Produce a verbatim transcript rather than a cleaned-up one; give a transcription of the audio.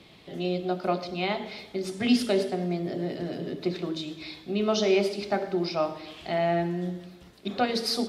niejednokrotnie, więc blisko jestem tych ludzi, mimo że jest ich tak dużo. I to jest super.